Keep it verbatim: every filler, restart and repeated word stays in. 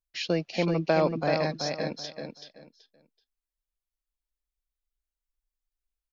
actually came actually about, came about by accident. By accident.